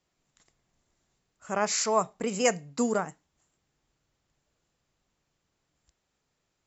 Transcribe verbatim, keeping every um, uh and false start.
хорошо привет дура